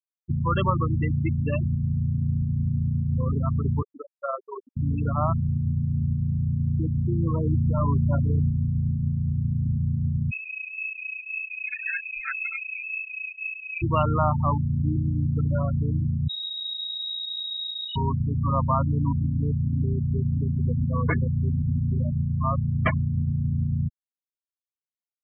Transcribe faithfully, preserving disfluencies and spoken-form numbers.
थोड़े बहुत बंदे दिख जाए और यहाँ पर कुछ रखता तो नहीं रहा। देखते हैं भाई क्या होता है। वाला हाउस बना दे तो उससे थोड़ा बाद में लूटेंगे। देखते हैं